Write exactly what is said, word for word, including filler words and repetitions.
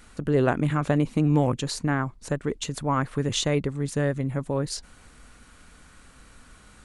"Possibly let me have anything more just now," said Richard's wife with a shade of reserve in her voice.